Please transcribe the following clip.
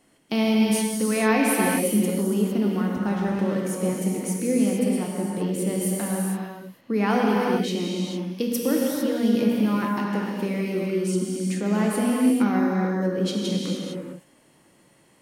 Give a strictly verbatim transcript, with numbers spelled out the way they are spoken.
And the way I see it, since a belief in a more pleasurable, expansive experience is at the basis of reality creation, it's worth healing, if not at the very least neutralizing our relationship with